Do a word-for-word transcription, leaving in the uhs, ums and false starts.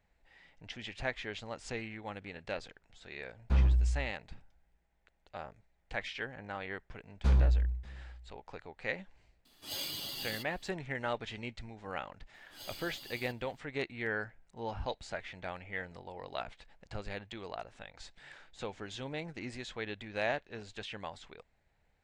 and choose your textures, and let's say you want to be in a desert. So you choose the sand um, texture, and now you're put into a desert. So we'll click OK. So your map's in here now, but you need to move around. Uh, first, again, don't forget your little help section down here in the lower left that tells you how to do a lot of things. So for zooming, the easiest way to do that is just your mouse wheel.